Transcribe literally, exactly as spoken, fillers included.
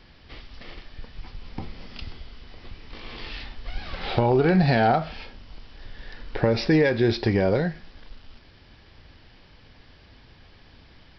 Fold it in half, press the edges together,